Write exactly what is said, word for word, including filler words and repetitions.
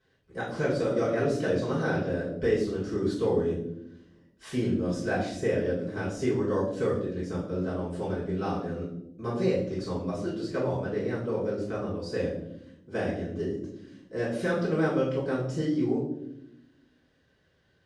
Ja, själv så, jag älskar ju sådana här uh, based on a true story filmer slash serier. Den här Zero Dark Thirty till exempel, där de fångade Bin Laden. Man vet liksom vad slutet ska vara, men det är ändå väldigt spännande att se vägen dit. Uh, femte november klockan tio